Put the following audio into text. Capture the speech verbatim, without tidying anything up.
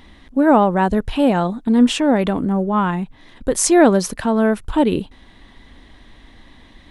We're all rather pale, and I'm sure I don't know why, but Cyril is the color of putty.